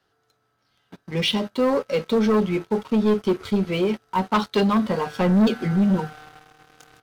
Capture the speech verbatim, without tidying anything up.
Le château est aujourd'hui propriété privée appartenant à la famille Luneau.